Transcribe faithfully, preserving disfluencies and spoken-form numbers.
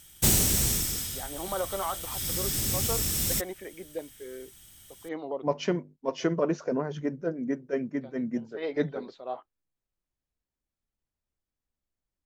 يعني هم لو كانوا عدوا حتى دور ال ستاشر ده كان يفرق جدا في تقييمه برضه. ماتشين ماتشين باريس كان وحش جدا جدا جدا كان كان جدا سيء جدا جدا. بصراحه.